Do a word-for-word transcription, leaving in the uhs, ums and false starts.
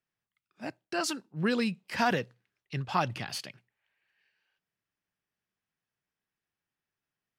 That doesn't really cut it in podcasting.